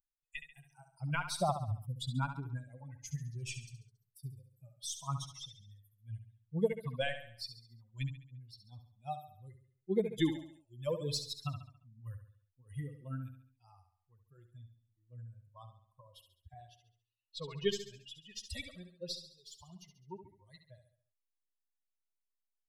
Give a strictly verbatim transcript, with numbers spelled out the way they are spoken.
and, and I, I'm not stopping here, folks. I'm not doing that. I want to transition to the, to the uh, sponsor segment here for a minute. We're going to come back and say, you know, when, when is enough enough? We're, we're going to do it. We know this is coming. And we're, we're here learning. Uh, we're very thankful to be learning at the bottom of the cross with Pastor. So in just a minute, so just take a minute, listen to the sponsor, and we'll be right back.